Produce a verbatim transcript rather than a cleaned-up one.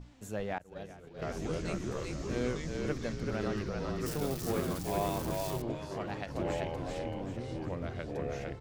ezzel járó ez. Röviden tudom annyiról van szó, hogy a lehetőség. A lehetőség.